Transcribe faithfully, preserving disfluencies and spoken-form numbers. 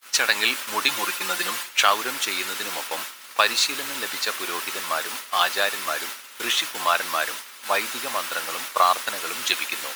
ചടങ്ങിൽ മുടി മുറിക്കുന്നതിനും ക്ഷൗരം ചെയ്യുന്നതിനുമൊപ്പം പരിശീലനം ലഭിച്ച പുരോഹിതന്മാരും ആചാര്യന്മാരും ഋഷികുമാരന്മാരും വൈദിക മന്ത്രങ്ങളും പ്രാർത്ഥനകളും ജപിക്കുന്നു.